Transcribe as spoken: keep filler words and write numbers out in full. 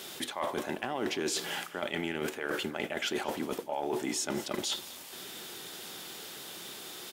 you talk with an allergist for how immunotherapy might actually help you with all of these symptoms.